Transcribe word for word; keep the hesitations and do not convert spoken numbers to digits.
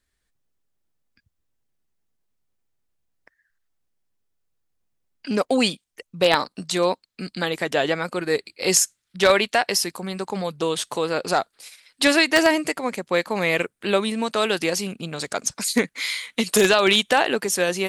No, uy, vea, yo, m- marica, ya, ya me acordé. Es, yo ahorita estoy comiendo como dos cosas. O sea, yo soy de esa gente como que puede comer lo mismo todos los días y, y no se cansa. Entonces ahorita lo que estoy haciendo